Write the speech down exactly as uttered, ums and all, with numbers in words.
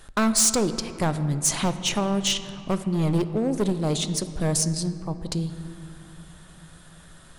Our state governments have charge of nearly all the relations of persons and property.